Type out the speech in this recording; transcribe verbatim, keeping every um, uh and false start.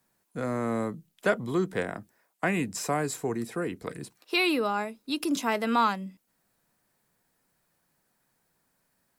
Uh, that blue pair. I need size forty-three, please. Here you are. You can try them on.